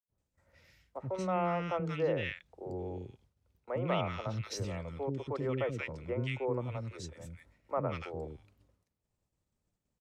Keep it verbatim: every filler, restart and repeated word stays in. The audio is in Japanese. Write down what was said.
まあ、そんな感じで、こう、まあ、今話しているのはポートフォリオタイプの原稿の話ですね。まだこう、